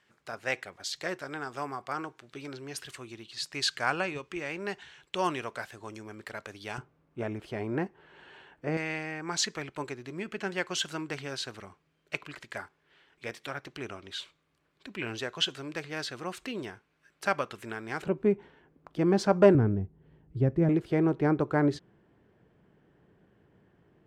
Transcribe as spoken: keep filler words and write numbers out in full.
Τα δέκα βασικά ήταν ένα δώμα πάνω που πήγαινε μια στριφογυριστή σκάλα, η οποία είναι το όνειρο κάθε γονιού με μικρά παιδιά, η αλήθεια είναι. Ε, μας είπε λοιπόν και την τιμή, που ήταν διακόσιες εβδομήντα χιλιάδες ευρώ. Εκπληκτικά. Γιατί τώρα τι πληρώνεις? Τι πληρώνεις? διακόσιες εβδομήντα χιλιάδες ευρώ φτύνια. Τσάμπα το δίνανε οι άνθρωποι και μέσα μπαίνανε. Γιατί η αλήθεια είναι ότι αν το κάνεις